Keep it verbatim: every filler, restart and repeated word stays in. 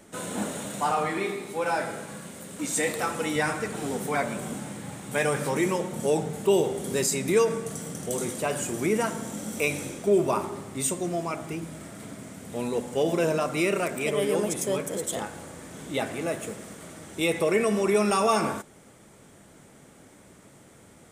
para vivir fuera de aquí y ser tan brillante como lo fue aquí. Pero Estorino optó, decidió por echar su vida en Cuba. Hizo como Martín, con los pobres de la tierra quiero Pero yo, yo mi suerte echar. Y aquí la echó. Y Estorino murió en La Habana.